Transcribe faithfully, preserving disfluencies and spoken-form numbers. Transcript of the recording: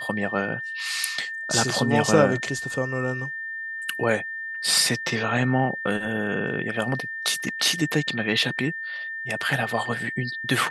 première. Euh, à la c'est première. Ça euh... avec Christopher Nolan. Ouais, c'était vraiment. Il euh, y avait vraiment des petits, des petits détails qui m'avaient échappé. Et après l'avoir revu une, deux fois.